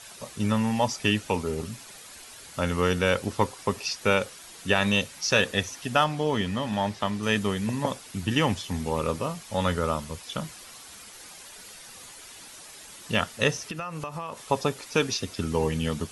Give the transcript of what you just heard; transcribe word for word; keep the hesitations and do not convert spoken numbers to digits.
İnanılmaz keyif alıyorum. Hani böyle ufak ufak işte yani şey eskiden bu oyunu Mount and Blade oyununu biliyor musun bu arada? Ona göre anlatacağım. Ya eskiden daha pataküte bir şekilde oynuyorduk